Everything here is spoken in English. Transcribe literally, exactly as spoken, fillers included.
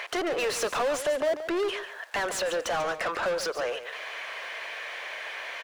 Didn't you suppose they would be? Answered Adela composedly.